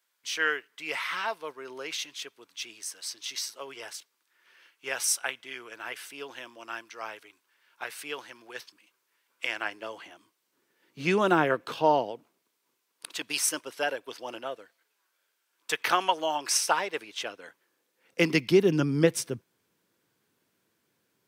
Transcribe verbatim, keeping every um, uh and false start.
Sure, do you have a relationship with Jesus? And she says, oh, yes. Yes, I do. And I feel him when I'm driving. I feel him with me. And I know him. You and I are called to be sympathetic with one another. To come alongside of each other. And to get in the midst of